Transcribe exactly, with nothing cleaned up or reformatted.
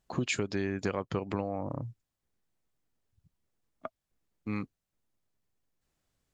coup, tu as des, des rappeurs blancs. euh, hmm.